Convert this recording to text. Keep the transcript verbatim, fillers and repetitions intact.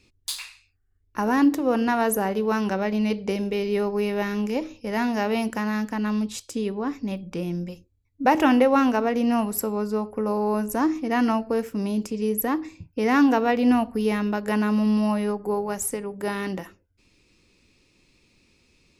Abantu bonna bazaalibwa nga balina eddembe ery'obwebange era nga benkanankana mu kitiibwa n'eddembe. Batondebwa nga balina obusobozi okulowooza era n'okwefumiitiriza era nga balina okuyambagana mu mwoyo gw'obwasseruganda.